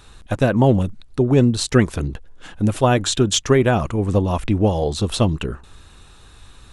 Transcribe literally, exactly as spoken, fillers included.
At that moment the wind strengthened, and the flag stood straight out over the lofty walls of Sumter.